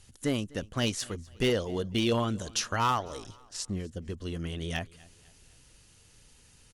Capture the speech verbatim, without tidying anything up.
"Think the place for Bill would be on the trolley," sneered the bibliomaniac.